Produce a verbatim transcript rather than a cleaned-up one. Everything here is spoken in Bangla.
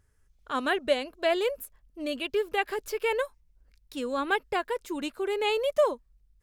আমার ব্যাঙ্ক ব্যালেন্স নেগেটিভ দেখাচ্ছে কেন? কেউ আমার টাকা চুরি করে নেয়নি তো?